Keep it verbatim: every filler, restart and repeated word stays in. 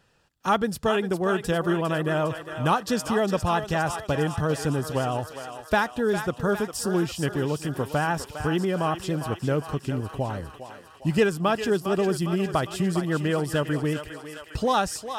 I've been spreading the word to everyone I know, not just here on the podcast, but in person as well. Factor is the perfect solution if you're looking for fast, premium options with no cooking required. You get as much or as little as you need by choosing your meals every week. Plus,